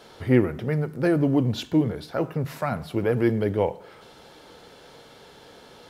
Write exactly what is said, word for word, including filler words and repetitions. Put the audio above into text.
Coherent. I mean, they were the wooden spoonist. How can France, with everything they got,